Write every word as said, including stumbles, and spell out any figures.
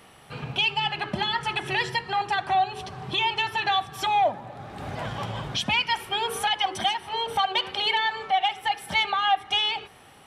Gegen eine geplante Geflüchtetenunterkunft hier in Düsseldorf zu. Spätestens seit dem Treffen von Mitgliedern der rechtsextremen AfD